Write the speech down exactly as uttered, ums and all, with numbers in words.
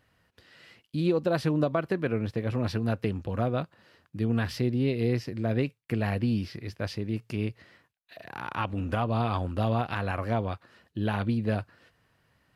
Y otra segunda parte, pero en este caso una segunda temporada de una serie, es la de Clarice, esta serie que abundaba, ahondaba, alargaba la vida